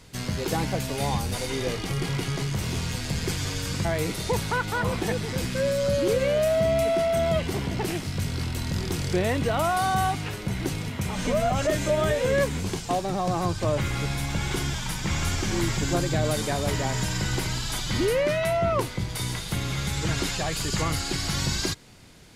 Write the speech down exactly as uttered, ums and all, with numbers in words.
Yeah, don't touch the lawn. That'll be the... All right. Bend up. Keep it on in, boys. Hold on, hold on, hold on. Close. Just, just let it go, let it go, let it go. Woo! We're gonna have to chase this one.